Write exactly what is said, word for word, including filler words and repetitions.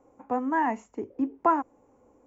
папа настя и папа